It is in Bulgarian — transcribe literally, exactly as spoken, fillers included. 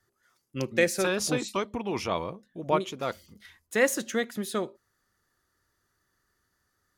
Но те са... си ес и той продължава, обаче Ми... да. си ес човек, в смисъл...